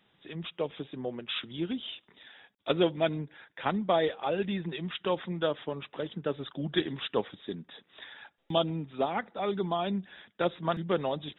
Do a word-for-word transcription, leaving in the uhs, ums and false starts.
Impfstoff ist im Moment schwierig. Also man kann bei all diesen Impfstoffen davon sprechen, dass es gute Impfstoffe sind. Man sagt allgemein, dass man über neunzig